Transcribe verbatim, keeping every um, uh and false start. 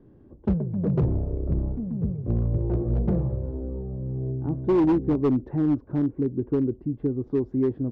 After a week of intense conflict between the Teachers Association of